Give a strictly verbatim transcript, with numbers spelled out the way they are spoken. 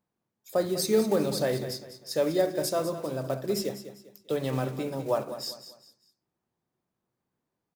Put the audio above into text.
Falleció en Buenos Aires, se había casado con la patricia, doña Martina Guardas.